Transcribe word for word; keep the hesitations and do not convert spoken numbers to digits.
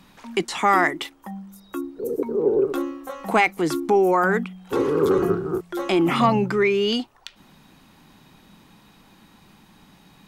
It's hard. Quack was bored and hungry.